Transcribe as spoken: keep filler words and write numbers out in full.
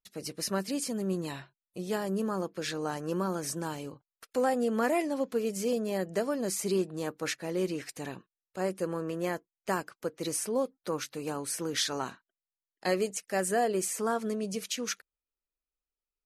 Господи, посмотрите на меня. Я немало пожила, немало знаю. В плане морального поведения довольно средняя по шкале Рихтера. Поэтому меня так потрясло то, что я услышала. А ведь казались славными девчушками.